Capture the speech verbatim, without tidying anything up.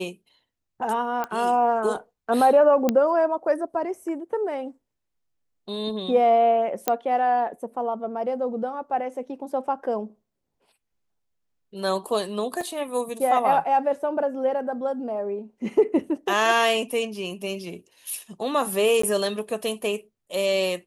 E A, a, o... a Maria do Algodão é uma coisa parecida também. Que Uhum. é, só que era, você falava Maria do Algodão aparece aqui com seu facão. Não, co- nunca tinha ouvido Que é, é, falar. é a versão brasileira da Blood Mary. Ah, entendi, entendi. Uma vez eu lembro que eu tentei.